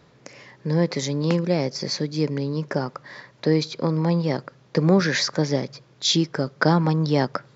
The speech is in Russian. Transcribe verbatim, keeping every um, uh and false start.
Но это же не является судебной никак. То есть он маньяк. Ты можешь сказать Чика Ка маньяк?